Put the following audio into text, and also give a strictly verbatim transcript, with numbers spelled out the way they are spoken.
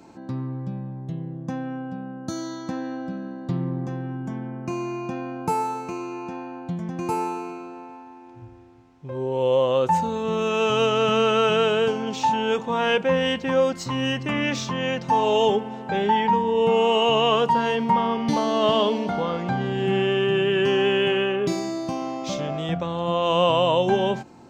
我曾是块被丢弃的石头，被落在茫茫旷野，是你把我